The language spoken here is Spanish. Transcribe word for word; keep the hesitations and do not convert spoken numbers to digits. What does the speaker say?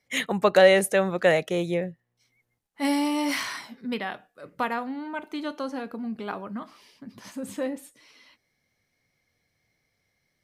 Un poco de esto, un poco de aquello. Eh, mira, para un martillo todo se ve como un clavo, ¿no? Entonces...